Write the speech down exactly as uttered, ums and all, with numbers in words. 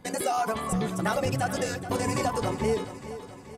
in the sorrow. So now I make it out to do, but they really love to complain.